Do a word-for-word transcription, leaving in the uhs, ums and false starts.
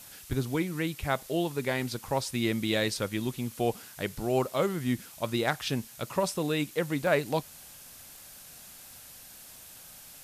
because we recap all of the games across the N B A. So if you're looking for a broad overview of the action across the league every day, lock